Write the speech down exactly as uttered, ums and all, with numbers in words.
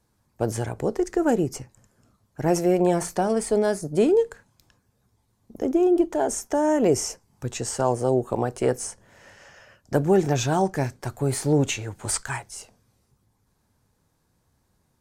Подзаработать, говорите? Разве не осталось у нас денег? Да деньги-то остались, почесал за ухом отец. Да больно жалко такой случай упускать.